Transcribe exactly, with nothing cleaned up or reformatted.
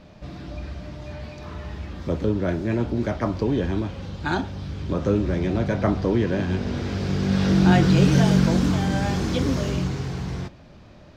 Bà Tương rồi nghe nó cũng cả trăm tuổi vậy hả má? Hả? Bà Tương rồi nghe nói cả trăm tuổi vậy đó hả? À, chị cũng uh, chín mươi.